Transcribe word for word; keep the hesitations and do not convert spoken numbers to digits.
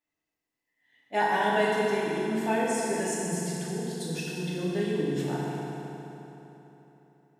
Er arbeitete ebenfalls für das Institut zum Studium der Judenfrage.